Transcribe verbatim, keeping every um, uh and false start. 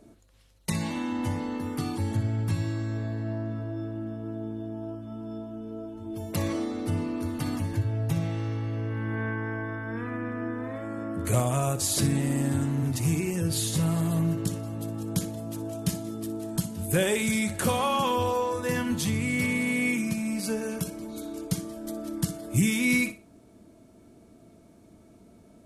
God sent his son, they called him Jesus. He